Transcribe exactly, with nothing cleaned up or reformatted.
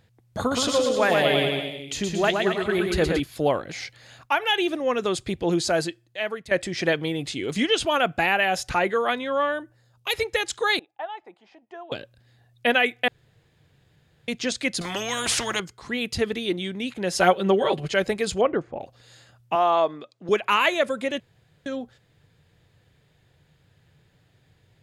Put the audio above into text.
personal way to let your creativity flourish. I'm not even one of those people who says every tattoo should have meaning to you. If you just want a badass tiger on your arm, I think that's great, and I think you should do it. And I, and it just gets more sort of creativity and uniqueness out in the world, which I think is wonderful. Um, would I ever get a tattoo?